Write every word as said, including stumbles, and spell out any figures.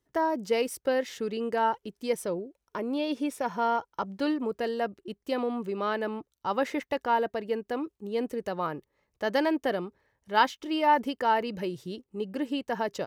दत्ता Jasper Schuringa इत्यसौ अन्यैः सह अब्दुल् मुतल्लब् इत्यमुं विमानम् अवशिष्टकालपर्यन्तं नियन्त्रितवान्, तदनन्तरं राष्ट्रियाधिकारिभैः निगृहीतः च।